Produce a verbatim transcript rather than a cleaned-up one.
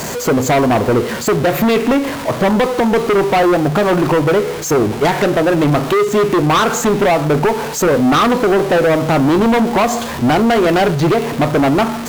So solve ಮಾಡ್ಕೊಳ್ಳಿ. So definitely ತೊಂಬತ್ತೊಂಬತ್ತು ರೂಪಾಯಿಯ ಮುಖ ನೋಡ್ಲಿಕ್ಕೆ ಹೋಗ್ಬೇಡಿ. ಸೊ ಯಾಕಂತಂದ್ರೆ ನಿಮ್ಮ K C T marks improve ಆಗಬೇಕು. ಸೊ ನಾನು ತಗೊಳ್ತಾ ಇರುವಂತಹ ಮಿನಿಮಮ್ ಕಾಸ್ಟ್ ನನ್ನ ಎನರ್ಜಿಗೆ ಮತ್ತು ನನ್ನ